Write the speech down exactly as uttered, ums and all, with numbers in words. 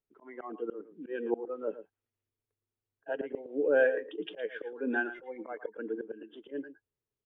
coming onto the main road on the had to go uh, Cash Road and then flowing back up into the village again.